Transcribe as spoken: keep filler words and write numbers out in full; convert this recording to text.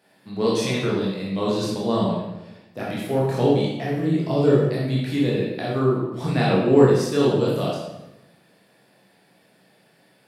Wilt Chamberlain and Moses Malone, that before Kobe, every other M V P that had ever won that award is still with us.